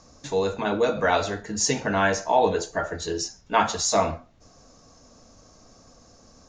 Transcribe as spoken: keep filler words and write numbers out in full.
useful if my web browser could synchronize all of its preferences, not just some.